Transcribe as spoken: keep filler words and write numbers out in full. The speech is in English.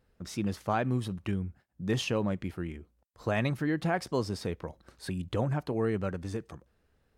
I've seen his five moves of doom. This show might be for you. Planning for your tax bills this April, so you don't have to worry about a visit from